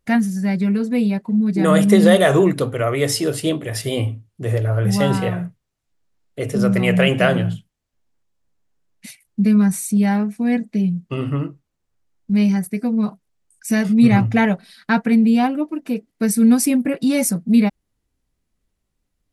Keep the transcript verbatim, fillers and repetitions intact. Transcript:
cansas, o sea, yo los veía como ya No, este ya muy, era adulto, pero había sido siempre así, desde la wow, adolescencia. Este ya tenía no, treinta pero años. demasiado fuerte. Ujú, Me dejaste como, o sea, mira, ujú. claro, aprendí algo porque pues uno siempre, y eso, mira.